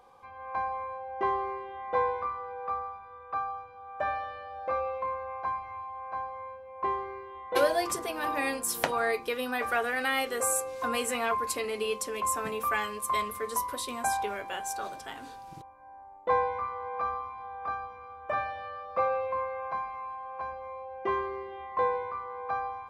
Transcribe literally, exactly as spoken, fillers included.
I would like to thank my parents for giving my brother and I this amazing opportunity to make so many friends and for just pushing us to do our best all the time.